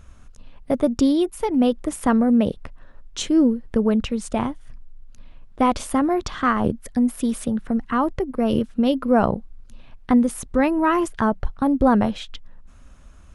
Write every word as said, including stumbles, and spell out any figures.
that the deeds that make the summer make to the winter's death, that summer tides unceasing from out the grave may grow, and the spring rise up unblemished